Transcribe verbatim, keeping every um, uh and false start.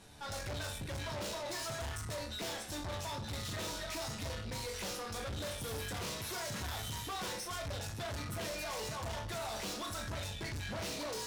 Like a let's go, mo-mo, here's a backstage pass to a funky show. Come give me a kiss under the mistletoe. Great night, my life's like a fairy tale. The Hawker was a great big radio.